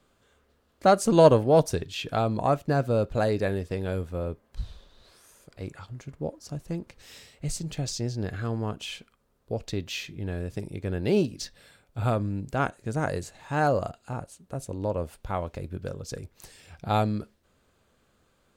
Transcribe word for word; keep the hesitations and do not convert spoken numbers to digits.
That's a lot of wattage. Um, I've never played anything over eight hundred watts, I think. It's interesting, isn't it, how much wattage, you know, they think you're going to need. Um, that because that is hella, that's, that's a lot of power capability. Um,